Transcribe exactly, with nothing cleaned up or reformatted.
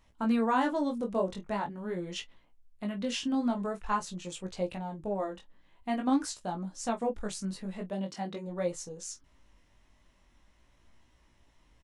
On the arrival of the boat at Baton Rouge, an additional number of passengers were taken on board, and amongst them several persons who had been attending the races.